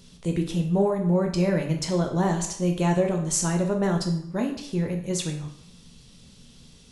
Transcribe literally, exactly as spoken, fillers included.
They became more and more daring until at last they gathered on the side of a mountain right here in Israel.